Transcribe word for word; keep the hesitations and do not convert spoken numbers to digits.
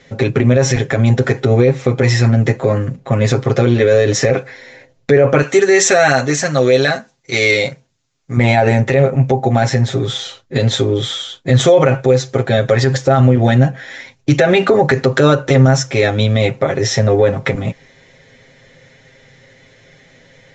que el primer acercamiento que tuve fue precisamente con, con la insoportable levedad del ser. Pero a partir de esa, de esa novela, eh, me adentré un poco más en sus, en sus, en su obra, pues, porque me pareció que estaba muy buena. Y también como que tocaba temas que a mí me parecen, o bueno, que me